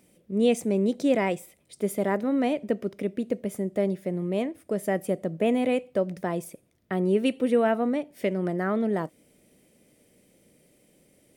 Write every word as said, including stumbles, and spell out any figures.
Ние сме Ник и Райс. Ще се радваме да подкрепите песента ни Феномен в класацията БНР Топ двайсет. А ние ви пожелаваме феноменално лято!